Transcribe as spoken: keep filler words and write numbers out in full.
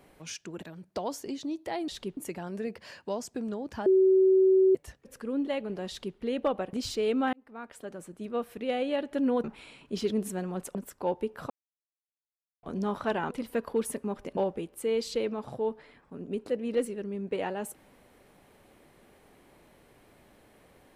Und das ist nicht eins. Es gibt eine Änderung, was beim Nothalt das Grundlegend, das ist geblieben, aber die Schema gewechselt. Also die, die früher der Not ist irgendwann mal zu Gobi gekommen. Und nachher haben wir Hilfekurse gemacht, ein A B C-Schema gekommen. Und mittlerweile sind wir mit dem B L S